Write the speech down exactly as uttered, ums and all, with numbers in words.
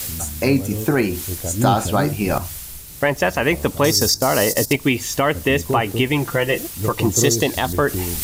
eighty-three starts right here. Francesc, I think the place to start, I, I think we start this by giving credit for consistent effort